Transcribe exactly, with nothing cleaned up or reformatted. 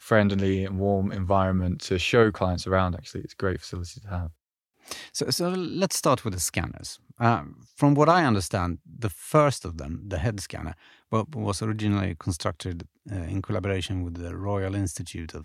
friendly and warm environment to show clients around. Actually, it's a great facility to have. So, so let's start with the scanners. Uh, from what I understand, the first of them, the head scanner, well, was originally constructed uh, in collaboration with the Royal Institute of